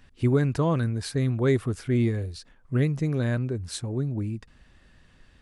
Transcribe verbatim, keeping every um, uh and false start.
He went on in the same way for three years, renting land and sowing wheat.